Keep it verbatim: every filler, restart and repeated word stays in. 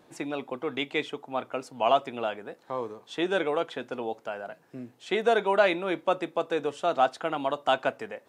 Signal ಕೊಟ್ಟು D K Shivakumar ಕಳ್ಸಿ ಬಹಳ ತಿಂಗಳಾಗಿದೆ. ಶ್ರೀಧರ್ ಗೌಡ ಕ್ಷೇತ್ರದಲ್ಲಿ ಹೋಗ್ತಾ ಇದ್ದಾರೆ. ಶ್ರೀಧರ್ ಗೌಡ ಇನ್ನೂ ಇಪ್ಪತ್ ಇಪ್ಪತ್ತೈದು ವರ್ಷ ರಾಜಕಾರಣ ಮಾಡೋ ತಾಕತ್ತಿದೆ.